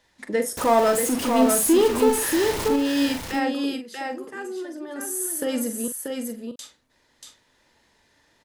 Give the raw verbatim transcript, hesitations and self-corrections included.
da escola cinco e vinte e cinco e pego, e pego em casa mais ou menos seis e vinte.